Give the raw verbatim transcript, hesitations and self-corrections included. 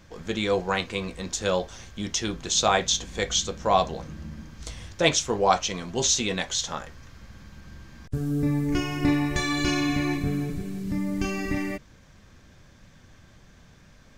video ranking until YouTube decides to fix the problem. Thanks for watching, and we'll see you next time.